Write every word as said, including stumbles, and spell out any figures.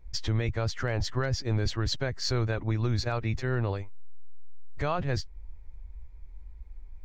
to make us transgress in this respect so that we lose out eternally. God has